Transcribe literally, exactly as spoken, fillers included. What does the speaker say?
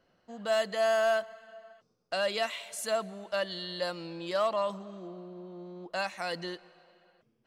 بدا أيحسب أن لم يره أحد